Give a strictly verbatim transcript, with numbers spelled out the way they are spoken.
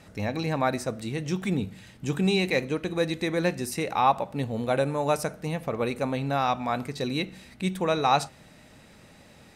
हैं। अगली हमारी सब्जी है जुकिनी। जुकिनी एक एक्जोटिक वेजिटेबल है जिसे आप अपने होम गार्डन में उगा सकते हैं। फरवरी का महीना आप मान के चलिए कि थोड़ा लास्ट